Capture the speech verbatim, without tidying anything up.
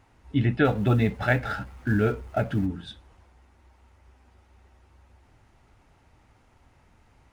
Il est ordonné prêtre le à Toulouse.